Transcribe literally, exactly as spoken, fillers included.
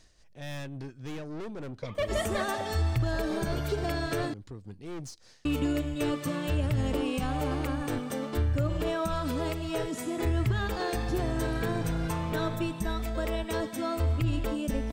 and the aluminum company improvement needs.